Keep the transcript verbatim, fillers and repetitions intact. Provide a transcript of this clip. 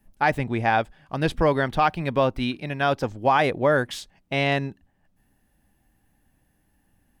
I think we have, on this program, talking about the in and outs of why it works. And